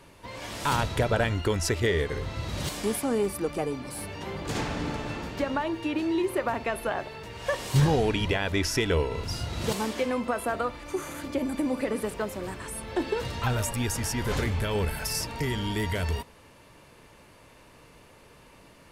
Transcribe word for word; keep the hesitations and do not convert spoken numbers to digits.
Acabarán con Sejer. Eso es lo que haremos. Yaman Kirimli se va a casar. Morirá de celos. Yaman tiene un pasado uf, lleno de mujeres desconsoladas. A las diecisiete treinta horas, El Legado.